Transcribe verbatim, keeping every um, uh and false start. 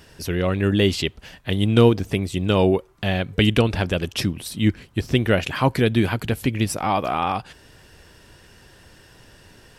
So you're in a relationship and you know the things you know, uh, but you don't have the other tools. You you think rationally, how could I do? How could I figure this out? Ah.